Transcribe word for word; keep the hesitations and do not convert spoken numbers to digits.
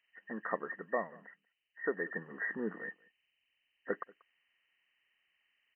and covers the bones so they can move smoothly. The